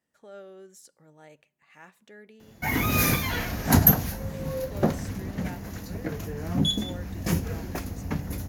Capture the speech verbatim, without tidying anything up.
clothes or like half dirty? Clothes strewn about the room, or do they belong to